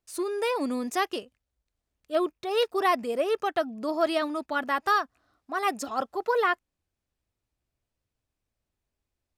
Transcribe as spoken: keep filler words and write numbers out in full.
सुन्दै हुनुहुन्छ के? एउटै कुरा धेरै पटक दोहोऱ्याउनु पर्दा त मलाई झर्को पो लाग्